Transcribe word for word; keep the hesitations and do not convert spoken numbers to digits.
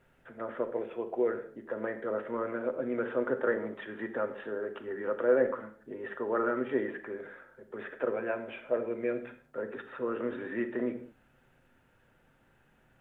Não só pela sua cor e também pela sua animação que atrai muitos visitantes aqui a vir à Praia de Âncora. E é isso que aguardamos, é isso que, é por isso que trabalhamos arduamente para que as pessoas nos visitem.